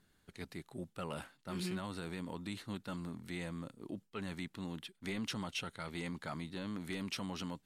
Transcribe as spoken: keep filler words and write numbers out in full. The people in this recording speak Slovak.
také tie kúpele. Tam mm-hmm. si naozaj viem oddychnúť, tam viem úplne vypnúť, viem, čo ma čaká, viem, kam idem, viem, čo môžem od